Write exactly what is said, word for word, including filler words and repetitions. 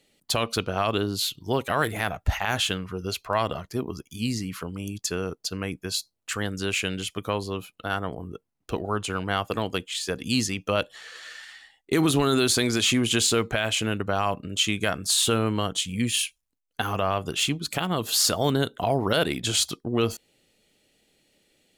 talks about is, look, I already had a passion for this product. It was easy for me to to make this transition just because of, I don't want to put words in her mouth. I don't think she said easy, but it was one of those things that she was just so passionate about, and she'd gotten so much use out of that she was kind of selling it already, just with